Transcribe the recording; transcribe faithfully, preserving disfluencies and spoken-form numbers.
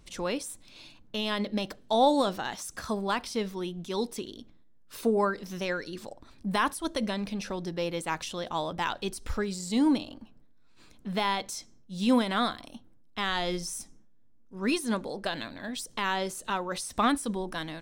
choice and make all of us collectively guilty for their evil. That's what the gun control debate is actually all about. It's presuming that you and I, as reasonable gun owners, as uh, responsible gun